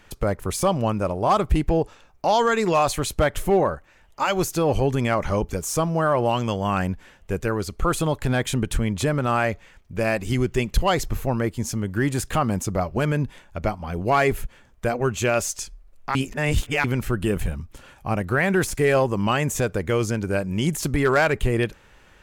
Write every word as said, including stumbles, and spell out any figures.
respect for someone that a lot of people already lost respect for. I was still holding out hope that somewhere along the line that there was a personal connection between Jim and I, that he would think twice before making some egregious comments about women, about my wife, that were just, I can't even forgive him. On a grander scale, the mindset that goes into that needs to be eradicated.